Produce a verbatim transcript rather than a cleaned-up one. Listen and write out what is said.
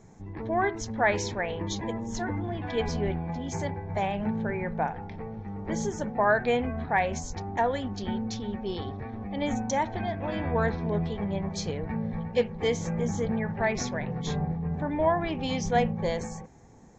For its price range, it certainly gives you a decent bang for your buck. This is a bargain-priced L E D T V and is definitely worth looking into if this is in your price range. For more reviews like this,